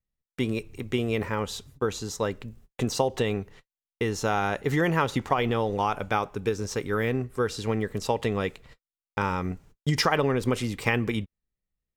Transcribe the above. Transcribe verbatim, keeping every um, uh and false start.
being being in-house versus like consulting is uh, if you're in-house, you probably know a lot about the business that you're in versus when you're consulting, like um, you try to learn as much as you can, but you